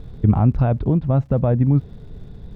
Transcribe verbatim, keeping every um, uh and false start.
antreibt und was dabei die Musik